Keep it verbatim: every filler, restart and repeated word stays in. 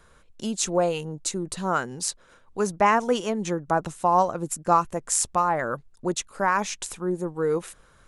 each weighing two tons, was badly injured by the fall of its Gothic spire, which crashed through the roof,